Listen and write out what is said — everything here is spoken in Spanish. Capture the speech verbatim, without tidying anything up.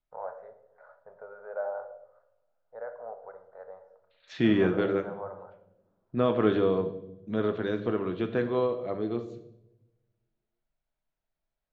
o así. Entonces era, era como por interés, no Sí, lo es veía de verdad. otra forma. No, pero yo me refería, por ejemplo, yo tengo amigos